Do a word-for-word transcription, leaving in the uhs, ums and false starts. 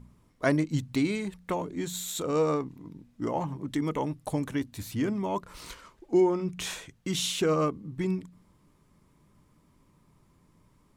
eine Idee da ist, äh, ja, die man dann konkretisieren mag. Und ich äh, bin